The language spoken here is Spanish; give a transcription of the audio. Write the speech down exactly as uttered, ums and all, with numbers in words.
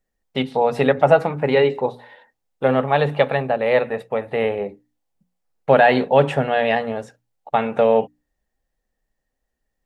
Tipo, si le pasas un periódico, lo normal es que aprenda a leer después de por ahí ocho o nueve años. Cuando